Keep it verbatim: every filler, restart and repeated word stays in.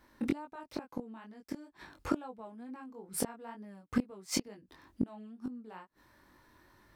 बिब्ला बाथ्राखौ मानोथो फोलावबावनो नांगौ जाब्लानो फैबावसिगोन नं होमब्ला